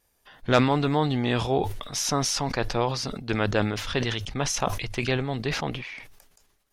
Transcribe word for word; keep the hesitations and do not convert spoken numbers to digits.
L'amendement numéro cinq cent quatorze de Madame Frédérique Massat est également défendu.